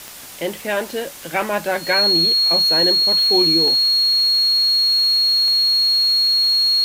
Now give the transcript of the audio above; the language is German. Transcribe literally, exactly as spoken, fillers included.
entfernte Ramadagani aus seinem Portfolio.